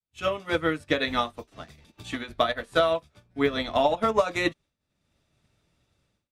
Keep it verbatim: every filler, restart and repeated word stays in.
Joan Rivers getting off a plane. She was by herself, wheeling all her luggage